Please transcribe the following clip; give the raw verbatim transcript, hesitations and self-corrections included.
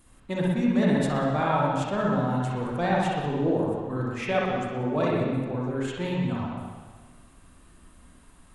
In a few minutes, our bow and stern lines were fast to the wharf, where the shepherds were waiting for their steam yacht.